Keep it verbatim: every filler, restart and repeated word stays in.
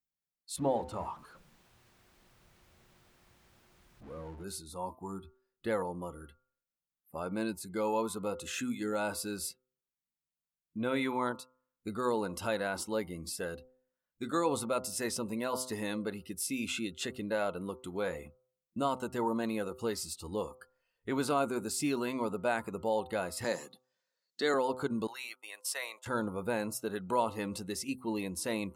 Small talk. Well, this is awkward, Daryl muttered. Five minutes ago, I was about to shoot your asses. No, you weren't, the girl in tight-ass leggings said. The girl was about to say something else to him, but he could see she had chickened out and looked away. Not that there were many other places to look. It was either the ceiling or the back of the bald guy's head. Daryl couldn't believe the insane turn of events that had brought him to this equally insane